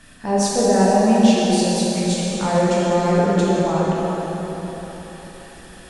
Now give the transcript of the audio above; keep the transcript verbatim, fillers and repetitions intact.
As for that, only a cheap sense of just either to ride or to abide.